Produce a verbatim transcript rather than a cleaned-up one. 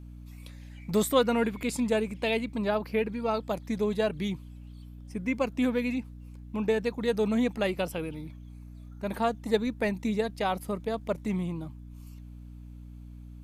दोस्तों इहदा नोटिफिकेशन जारी किया गया जी पंजाब खेड विभाग भर्ती दो हज़ार भी सीधी भर्ती होगी जी। मुंडे ते कुड़ियां दोनों ही अपलाई कर सकते हैं जी। तनख्वाह दी जाएगी पैंती हज़ार चार सौ रुपया प्रति महीना।